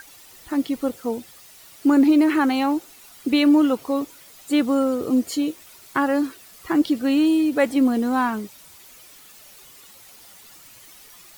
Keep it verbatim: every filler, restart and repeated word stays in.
थांखिफोरखौ मोनहैनो हानायाव बे मुलुगखौ जेबो ओंथि आरो थांखि गैयै बायदि मोनो आं।